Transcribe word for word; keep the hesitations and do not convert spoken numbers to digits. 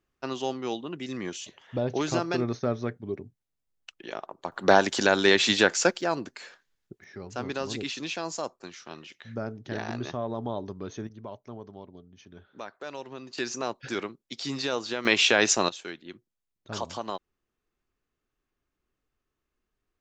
tane zombi olduğunu bilmiyorsun. Belki O yüzden katlar ben arası erzak bulurum. ya bak belkilerle yaşayacaksak yandık. Bir şey Sen olmaz birazcık moruk. işini şansa attın şu ancık. Ben kendimi Yani sağlama aldım. Böyle senin gibi atlamadım ormanın içine. bak ben ormanın içerisine atlıyorum. İkinci alacağım eşyayı sana söyleyeyim. Tamam. Katana.